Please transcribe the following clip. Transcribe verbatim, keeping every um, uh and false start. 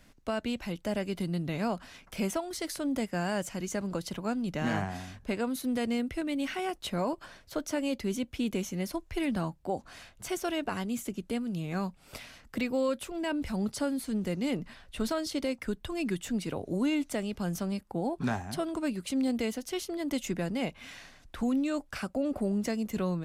밥이 발달하게 됐는데요. 개성식 순대가 자리 잡은 것이라고 합니다. 네. 배감 순대는 표면이 하얗죠. 소창에 돼지피 대신에 소피를 넣었고 채소를 많이 쓰기 때문이에요. 그리고 충남 병천 순대는 조선시대 교통의 요충지로 오일장이 번성했고 네. 천구백육십 년대에서 칠십 년대 주변에 돈육 가공 공장이 들어오면서